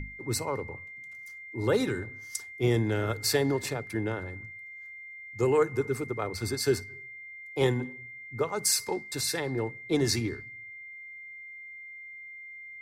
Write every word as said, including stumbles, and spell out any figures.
It was audible. Later, in uh, Samuel chapter nine, the Lord, that's what the Bible says. It says, and God spoke to Samuel in his ear.